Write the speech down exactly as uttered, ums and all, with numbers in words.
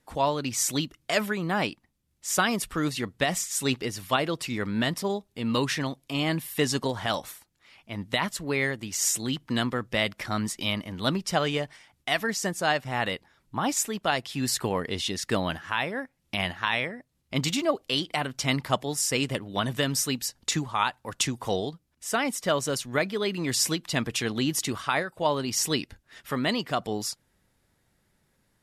quality sleep every night. Science proves your best sleep is vital to your mental, emotional, and physical health. And that's where the Sleep Number bed comes in. And let me tell you, ever since I've had it, my sleep I Q score is just going higher and higher. And did you know eight out of ten couples say that one of them sleeps too hot or too cold? Science tells us regulating your sleep temperature leads to higher quality sleep. For many couples,